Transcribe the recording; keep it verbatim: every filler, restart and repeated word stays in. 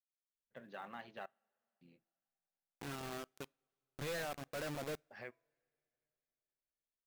टर जाना ही चाहिए। हाँ, तो भैया आप बड़े मदद है